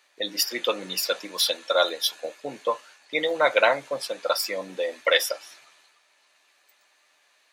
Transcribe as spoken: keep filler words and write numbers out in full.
El Distrito Administrativo Central en su conjunto tiene una gran concentración de empresas.